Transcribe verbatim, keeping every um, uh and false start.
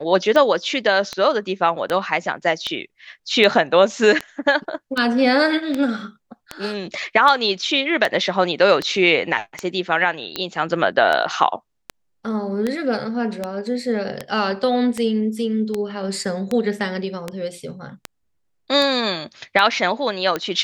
我觉得我去的所有的地方，我都还想再去，去很多次。哇天呐！嗯，然后你去日本的时候，你都有去哪些地方让你印象这么的好？嗯，我们日本的话，主要就是呃东京、京都还有神户这三个地方，我特别喜欢。嗯，然后神户你有去吃